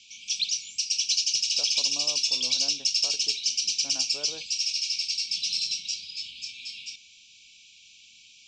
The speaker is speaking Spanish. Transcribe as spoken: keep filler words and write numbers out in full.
Está formado por los grandes parques y zonas verdes